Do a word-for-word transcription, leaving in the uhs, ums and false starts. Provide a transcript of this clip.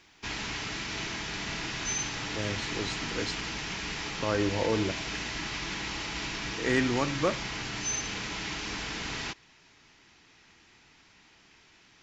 ماشي قشطة قشطة. طيب هقول لك، ايه الوجبة